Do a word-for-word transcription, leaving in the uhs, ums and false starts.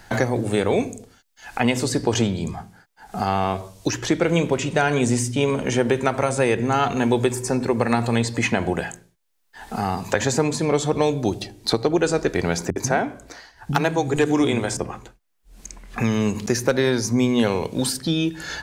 nějakého úvěru a něco si pořídím. Uh, už při prvním počítání zjistím, že byt na Praze jedna nebo byt v centru Brna to nejspíš nebude. Uh, takže se musím rozhodnout buď, co to bude za typ investice, anebo kde budu investovat. Um, ty jsi tady zmínil Ústí,